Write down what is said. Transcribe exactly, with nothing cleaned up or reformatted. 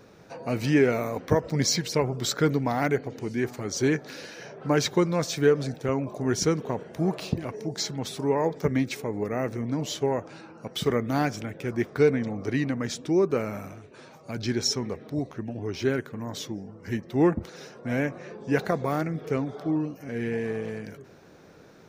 Havia, o próprio município estava buscando uma área para poder fazer, mas quando nós estivemos então conversando com a P U C, a P U C se mostrou altamente favorável, não só a professora Nádia, que é a decana em Londrina, mas toda a, a direção da P U C, o irmão Rogério, que é o nosso reitor, né, e acabaram então por... É,